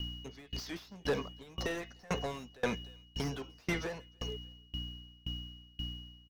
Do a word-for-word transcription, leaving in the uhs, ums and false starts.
wir zwischen dem indirekten und dem induktiven